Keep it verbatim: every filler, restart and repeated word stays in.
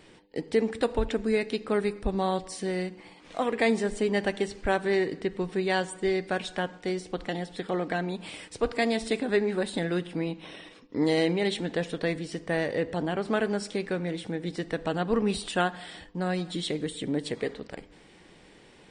tym, kto potrzebuje jakiejkolwiek pomocy, organizacyjne takie sprawy typu wyjazdy, warsztaty, spotkania z psychologami, spotkania z ciekawymi właśnie ludźmi. Mieliśmy też tutaj wizytę pana Rozmarynowskiego, mieliśmy wizytę pana burmistrza, no i dzisiaj gościmy Ciebie tutaj.